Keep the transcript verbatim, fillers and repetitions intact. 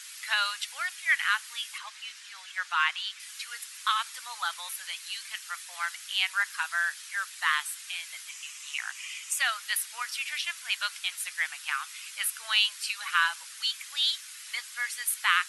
coach, or if you're an athlete, help you fuel your body to its optimal level so that you can perform and recover your best in the new year. So the Sports Nutrition Playbook Instagram account is going to have weekly myth versus fact